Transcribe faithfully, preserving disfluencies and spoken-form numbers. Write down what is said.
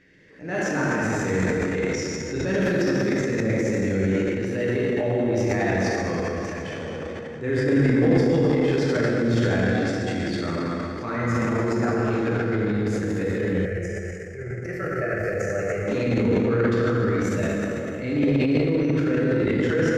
And that's not necessarily the case. The benefit to fixed index annuity is that it always has growth potential. There's going to be multiple interest rate strategies to choose from. Clients can always allocate their premiums to fit their needs. There are different benefits like an annual or a term reset. Any annually credited interest